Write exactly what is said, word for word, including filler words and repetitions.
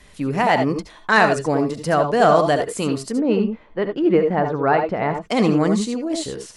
If you hadn't, I was going to tell Bill that it seems to me that Edith has a right to ask anyone she wishes.